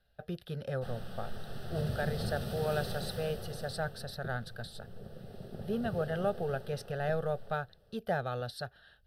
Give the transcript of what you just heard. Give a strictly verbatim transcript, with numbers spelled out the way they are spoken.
pitkin Eurooppaa. Unkarissa, Puolassa, Sveitsissä, Saksassa, Ranskassa. Viime vuoden lopulla keskellä Eurooppaa, Itävallassa,